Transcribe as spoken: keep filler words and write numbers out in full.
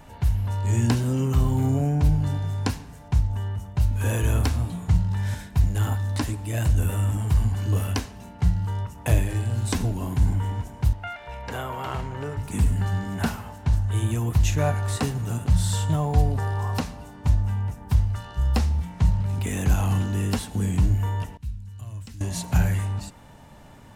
is alone. Better not together, but as one. Now I'm looking out at your tracks in the snow. Get all this wind off this ice.